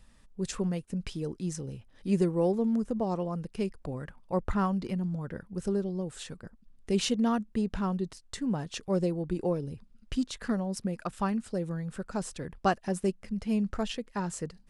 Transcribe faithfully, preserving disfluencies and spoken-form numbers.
which will make them peel easily. Either roll them with a bottle on the cake board or pound in a mortar with a little loaf sugar. They should not be pounded too much or they will be oily. Peach kernels make a fine flavoring for custard, but as they contain prussic acid,